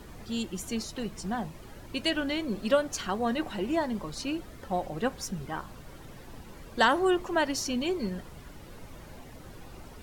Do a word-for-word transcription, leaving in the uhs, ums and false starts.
있을 수도 있지만 이때로는 이런 자원을 관리하는 것이 더 어렵습니다. 라훌 쿠마르 씨는